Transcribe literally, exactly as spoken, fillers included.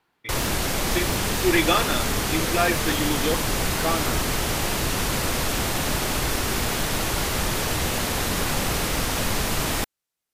Since furigana implies the use of kana.